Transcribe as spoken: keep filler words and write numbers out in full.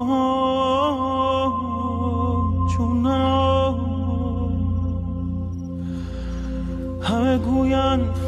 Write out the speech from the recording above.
چون هر گویند